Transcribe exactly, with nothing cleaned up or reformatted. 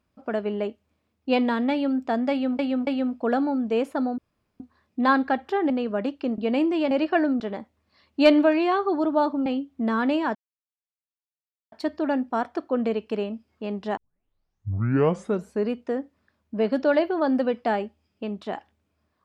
படவில்லை. என் அன்னையும் தந்தையும் யும் குலமும் தேசமும் நான் கற்ற நினை வடிக்கின் இணைந்து என் நெறிகளும் என் வழியாக உருவாகும் நானே அச்சத்துடன் பார்த்து கொண்டிருக்கிறேன் என்றார். வியாசர் சிரித்து, வெகு தொலைவு வந்துவிட்டாய் என்றார்.